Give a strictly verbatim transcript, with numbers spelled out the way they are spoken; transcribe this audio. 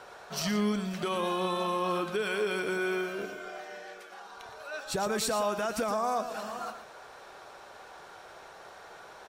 جون داده. شب شهادت ها